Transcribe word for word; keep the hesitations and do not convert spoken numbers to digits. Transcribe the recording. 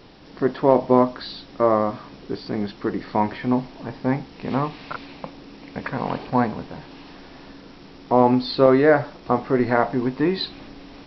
for twelve bucks, uh, this thing is pretty functional, I think, you know? I kind of like playing with that. Um, so yeah, I'm pretty happy with these.